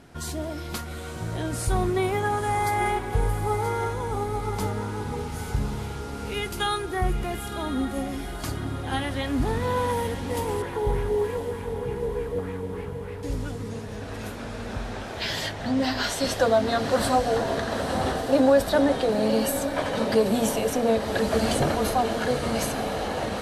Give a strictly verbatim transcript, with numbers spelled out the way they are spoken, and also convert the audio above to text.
El sonido de tu voz y donde te escondes para llenarte No me hagas esto, Damián, por favor. Demuéstrame que eres lo que dices y regresa, por favor, regresa.